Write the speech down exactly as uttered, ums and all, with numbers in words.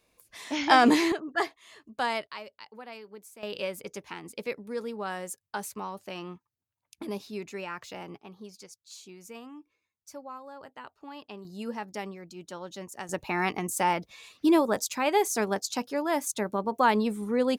Um, but but I I- what I would say is it depends. If it really was a small thing and a huge reaction, and he's just choosing to wallow at that point, and you have done your due diligence as a parent and said, you know, let's try this, or let's check your list, or blah, blah, blah, and you've really